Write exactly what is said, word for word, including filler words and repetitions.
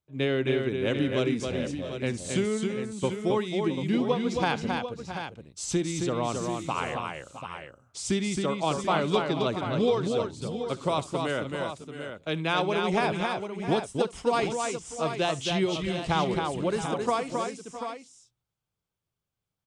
narrative in everybody's head. And soon, before you even knew what was happening, cities are on fire. Cities are on fire, looking like war zones across America. And now what do we have? What's the price of that G O P cowardice? What is the price?